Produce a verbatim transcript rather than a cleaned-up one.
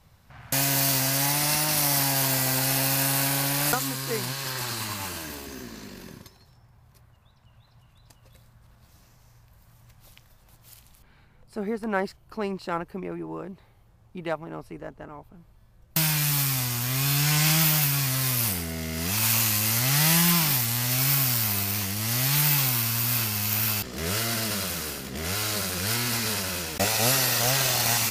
Something. So here's a nice clean shot of camellia wood. You definitely don't see that that often.